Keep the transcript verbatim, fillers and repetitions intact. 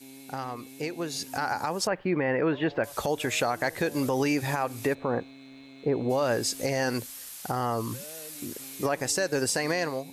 Um, it was, I, I was like you, man, it was just a culture shock. I couldn't believe how different it was. And um, like I said, they're the same animal.